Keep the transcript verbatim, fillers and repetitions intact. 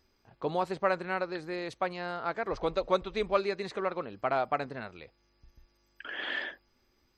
¿Cómo haces para entrenar desde España a Carlos? ¿Cuánto, cuánto tiempo al día tienes que hablar con él para, para entrenarle?